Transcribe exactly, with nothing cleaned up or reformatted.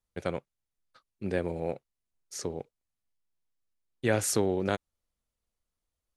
めたの。でも、そう。いや、そう、な、